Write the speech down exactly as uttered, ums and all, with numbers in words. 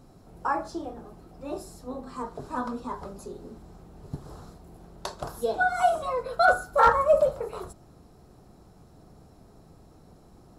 our channel. This will have probably happen to you. Yes. Spider! Oh, spider!